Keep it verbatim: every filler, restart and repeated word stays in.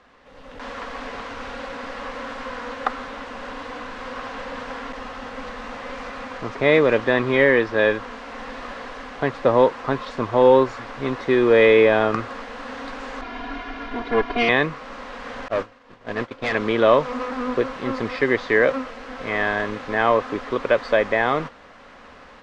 Okay, what I've done here is I've punched the hole, punched some holes into a um, into a can of an empty can of Milo, put in some sugar syrup, and now if we flip it upside down,